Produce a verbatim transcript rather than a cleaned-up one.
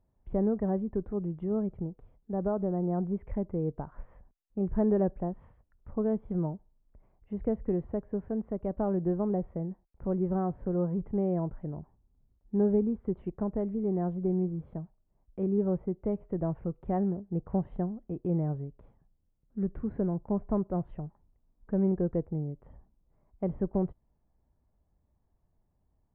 Les pianos gravitent autour du duo rythmique, d'abord de manière discrète et éparse. Ils prennent de la place, progressivement, jusqu'à ce que le saxophone s'accapare le devant de la scène pour livrer un solo rythmé et entraînant. Novellis se tue quant à lui l'énergie des musiciens et livre ses textes d'un flot calme mais confiant et énergique. Le tout sonne en constante tension, comme une cocotte minute. Elle se compte